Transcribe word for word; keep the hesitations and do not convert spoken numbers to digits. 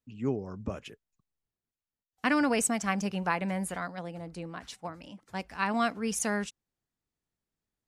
your budget. I don't want to waste my time taking vitamins that aren't really going to do much for me. Like, I want research.